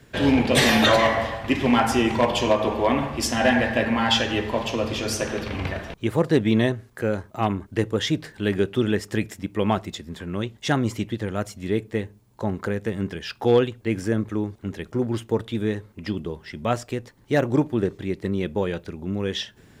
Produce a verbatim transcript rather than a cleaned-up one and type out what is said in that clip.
Túlmutatunk a diplomáciai kapcsolatokon, hiszen rengeteg más egyéb kapcsolat is összeköt minket. E foarte bine că am depășit legăturile strict diplomatice dintre noi și am instituit relații directe, concrete între școli, de exemplu, între cluburi sportive, judo și basket, iar grupul de prietenie Boia Târgu Mureș